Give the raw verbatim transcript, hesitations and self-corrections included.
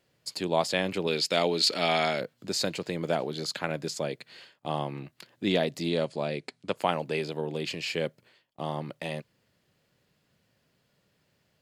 to Los Angeles, that was uh, the central theme of that was just kind of this like um, the idea of like the final days of a relationship um, and